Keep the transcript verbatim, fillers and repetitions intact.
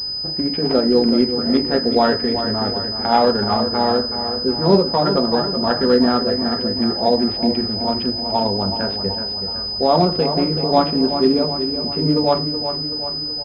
features that you'll need for any type of wire tracing, not if it's powered or non-powered. There's no other product on the market right now that can actually do all these features and functions all in one test kit. Well, I want to say thank you for watching this video. Continue to watch.